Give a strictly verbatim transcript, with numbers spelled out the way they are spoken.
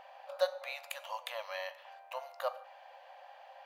तकदीर के धोखे में तुम कब